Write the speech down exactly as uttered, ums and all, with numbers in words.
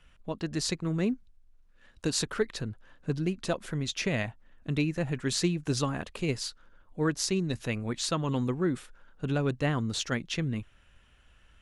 What did this signal mean? That Sir Crichton had leaped up from his chair and either had received the Zayat kiss or had seen the thing which someone on the roof had lowered down the straight chimney.